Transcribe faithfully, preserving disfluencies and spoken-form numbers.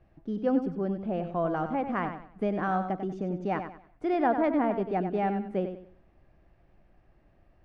其中一份摕互老太太，然后家己先食。这个老太太就点点坐。